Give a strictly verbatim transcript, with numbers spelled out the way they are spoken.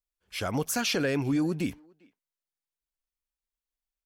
שהמוצא שלהם הוא יהודי.